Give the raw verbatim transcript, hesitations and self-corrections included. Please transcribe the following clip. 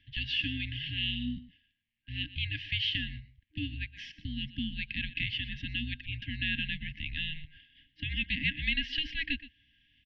just showing how uh, inefficient public school and public education is, and now with internet and everything. And so I'm happy. I mean, it's just like a